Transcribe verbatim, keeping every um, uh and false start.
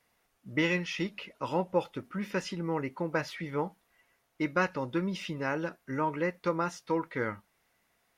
Berenchyk remporte plus facilement les combats suivants et bat en demi-finale l'Anglais Thomas Stalker.